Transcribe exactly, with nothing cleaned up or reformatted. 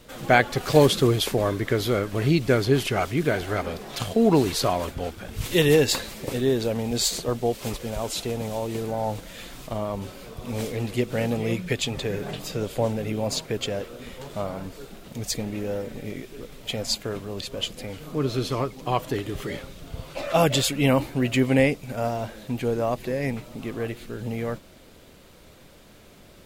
back to close to his form, because uh, when he does his job, you guys have a totally solid bullpen. It is. It is. I mean, this our bullpen's been outstanding all year long. Um, and to get Brandon League pitching to, to the form that he wants to pitch at, um, it's going to be a, a chance for a really special team. What does this off day do for you? Oh, just, you know, rejuvenate, uh, enjoy the off day, and get ready for New York.